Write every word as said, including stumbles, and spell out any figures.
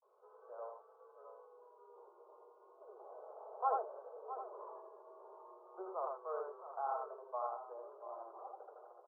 This is our first time in Boston.